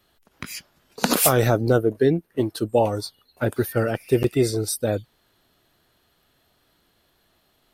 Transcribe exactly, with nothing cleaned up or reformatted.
I have never been into bars. I prefer activities instead.